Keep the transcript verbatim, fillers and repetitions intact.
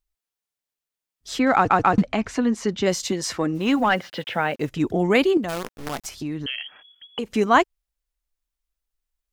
Here are, are, are excellent suggestions for new wines to try if you already know what you like. If you like